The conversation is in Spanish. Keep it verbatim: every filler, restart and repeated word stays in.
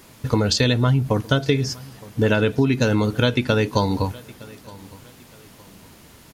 comerciales más importantes de la República Democrática del Congo.